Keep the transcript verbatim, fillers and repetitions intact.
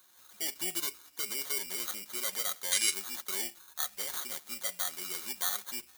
Outubro também foi o mês em que o laboratório registrou a décima quinta baleia jubarte